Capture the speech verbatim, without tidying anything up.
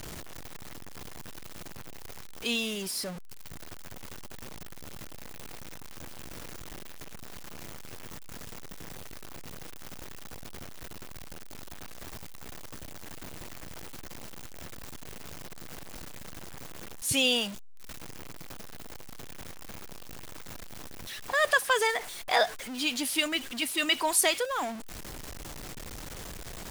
Isso. Sim. Ela tá fazendo. ela- de, de filme, de filme conceito, não.